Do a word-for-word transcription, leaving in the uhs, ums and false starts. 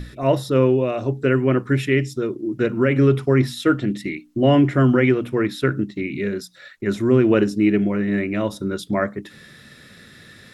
Also, I uh, hope that everyone appreciates the, that regulatory certainty, long-term regulatory certainty is, is really what is needed more than anything else in this market